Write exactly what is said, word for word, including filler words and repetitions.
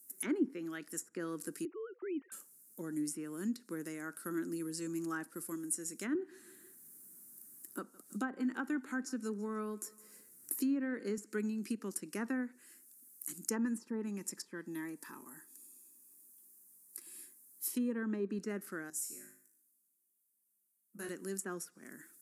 anything like the skill of the people of Greece or New Zealand, where they are currently resuming live performances again. Uh, but in other parts of the world, theater is bringing people together and demonstrating its extraordinary power. Theater may be dead for us here, but it lives elsewhere.